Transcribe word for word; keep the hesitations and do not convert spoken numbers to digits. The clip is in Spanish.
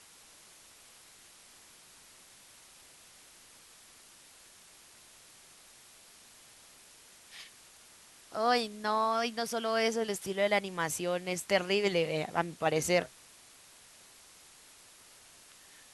Ay, no, y no solo eso, el estilo de la animación es terrible, eh, a mi parecer.